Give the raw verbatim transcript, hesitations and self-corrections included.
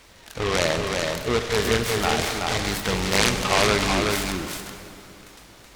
Red represents life and is the main color used.